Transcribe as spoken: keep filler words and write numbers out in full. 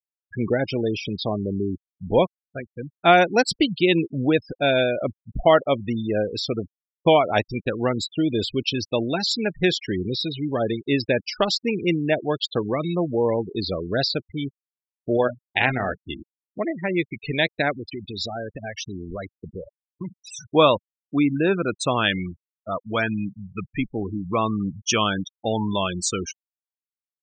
congratulations on the new book. Thank you. Uh, let's begin with uh, a part of the uh, sort of thought, I think, that runs through this, which is the lesson of history, and this is you writing, is that trusting in networks to run the world is a recipe for anarchy. I'm wondering how you could connect that with your desire to actually write the book. Well, we live at a time uh, when the people who run giant online social